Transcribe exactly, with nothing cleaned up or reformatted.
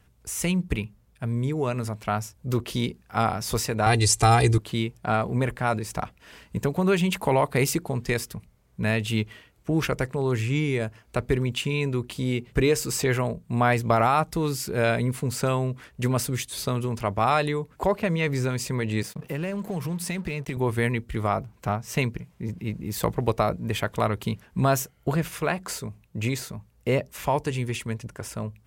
sempre há mil anos atrás do que a sociedade está e do que a, o mercado está. Então, quando a gente coloca esse contexto, né, de, puxa, a tecnologia está permitindo que preços sejam mais baratos uh, em função de uma substituição de um trabalho, qual que é a minha visão em cima disso? Ela é um conjunto sempre entre governo e privado, tá? Sempre. E, e, e só para botar, deixar claro aqui. Mas o reflexo disso é falta de investimento em educação,